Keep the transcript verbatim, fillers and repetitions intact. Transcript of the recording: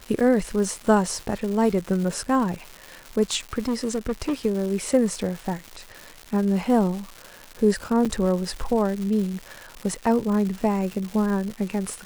The earth was thus better lighted than the sky, which produces a particularly sinister effect, and the hill, whose contour was poor and mean, was outlined vague and wan against the